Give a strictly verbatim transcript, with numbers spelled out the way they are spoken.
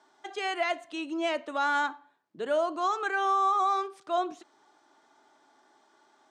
Cierecki gnietła, drugą rącką